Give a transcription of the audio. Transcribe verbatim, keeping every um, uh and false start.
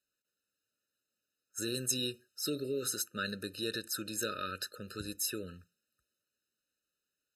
Sehen Sie, so groß ist meine Begierde zu dieser Art Komposition.